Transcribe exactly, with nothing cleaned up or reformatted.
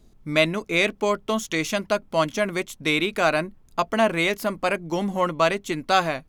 ਮੈਨੂੰ ਏਅਰਪੋਰਟ ਤੋਂ ਸਟੇਸ਼ਨ ਤੱਕ ਪਹੁੰਚਣ ਵਿੱਚ ਦੇਰੀ ਕਾਰਨ ਆਪਣਾ ਰੇਲ ਸੰਪਰਕ ਗੁੰਮ ਹੋਣ ਬਾਰੇ ਚਿੰਤਾ ਹੈ।